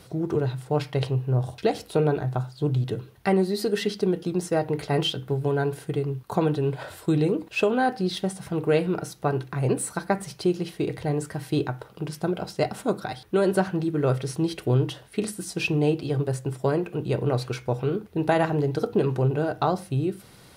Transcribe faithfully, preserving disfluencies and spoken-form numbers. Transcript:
gut oder hervorstechend noch schlecht, sondern einfach solide. Eine süße Geschichte mit liebenswerten Kleinstadtbewohnern für den kommenden Frühling. Shona, die Schwester von Graham aus Band eins, rackert sich täglich für ihr kleines Café ab und ist damit auch sehr erfolgreich. Nur in Sachen Liebe läuft es nicht rund. Vieles ist zwischen Nate, ihrem besten Freund, und ihr unausgesprochen, denn beide haben den Dritten im Bunde, Alfie,